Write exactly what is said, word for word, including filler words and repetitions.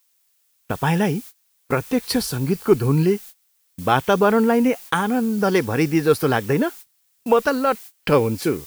तपाईलाई प्रत्यक्ष सङ्गीतको धुनले वातावरणलाई नै आनन्दले भरिदिए जस्तो लाग्दैन? म त लट्ठ हुन्छु।